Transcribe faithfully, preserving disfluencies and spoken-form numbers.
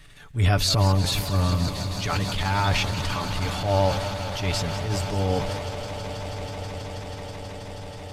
We have songs from Johnny Cash and Tom T. Hall, Jason Isbell,